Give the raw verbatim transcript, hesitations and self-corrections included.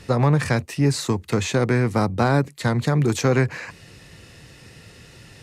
زمان خطی صبح تا شبه و بعد کم کم دچار